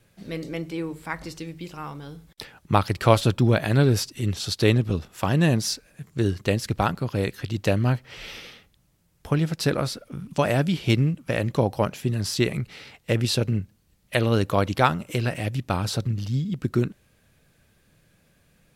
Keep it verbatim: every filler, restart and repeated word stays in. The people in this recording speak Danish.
Men, men det er jo faktisk det, vi bidrager med. Margrit Koster, du er analyst in Sustainable Finance ved Danske Bank og Realkredit Danmark. Prøv lige at fortælle os, hvor er vi henne, hvad angår grøn finansiering? Er vi sådan allerede godt i gang, eller er vi bare sådan lige i begynd?